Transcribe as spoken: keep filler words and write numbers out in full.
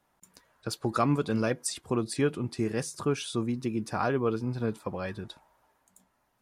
Das Programm wird in Leipzig produziert und terrestrisch sowie digital über das Internet verbreitet.